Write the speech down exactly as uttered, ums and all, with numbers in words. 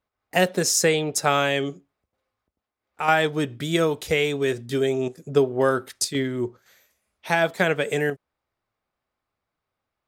at the same time, I would be okay with doing the work to have kind of an inner